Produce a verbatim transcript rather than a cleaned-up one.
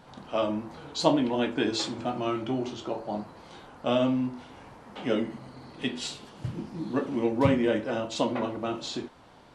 Um, something like this, in fact my own daughter's got one, um, you know, it's will radiate out something like about six